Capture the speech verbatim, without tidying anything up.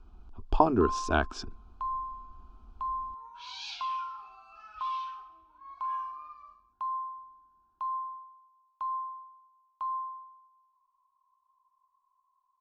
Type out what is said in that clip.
a ponderous Saxon.